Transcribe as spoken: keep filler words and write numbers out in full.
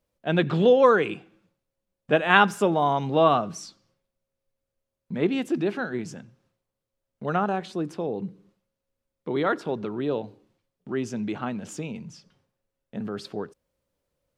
and the glory that Absalom loves. Maybe it's a different reason. We're not actually told, but we are told the real reason behind the scenes in verse fourteen.